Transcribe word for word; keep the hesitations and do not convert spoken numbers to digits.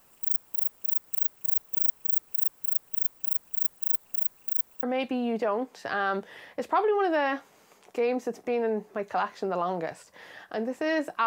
Or maybe you don't. Um, it's probably one of the games that's been in my collection the longest. And this is